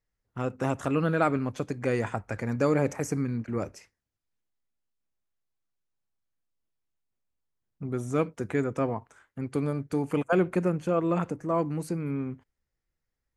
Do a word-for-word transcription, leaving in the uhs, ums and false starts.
هت... هتخلونا نلعب الماتشات الجاية، حتى كان الدوري هيتحسم من دلوقتي. بالظبط كده طبعا. انتوا انتوا في الغالب كده ان شاء الله هتطلعوا بموسم